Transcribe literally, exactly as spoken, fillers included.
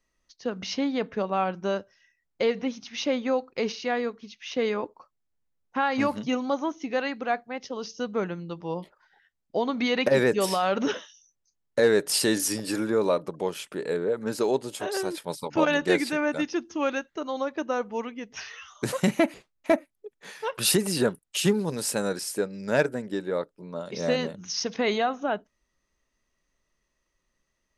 İşte bir şey yapıyorlardı. Evde hiçbir şey yok, eşya yok, hiçbir şey yok. Ha Hı yok, hı. Yılmaz'ın sigarayı bırakmaya çalıştığı bölümdü bu. Onu bir yere Evet. kilitliyorlardı. Evet, şey zincirliyorlardı boş bir eve. Mesela o da çok Evet. saçma sapandı Tuvalete gidemediği gerçekten. için tuvaletten ona kadar boru getir. Bir şey diyeceğim. Kim bunu senarist ya? Nereden geliyor aklına İşte, yani? işte Feyyaz zaten.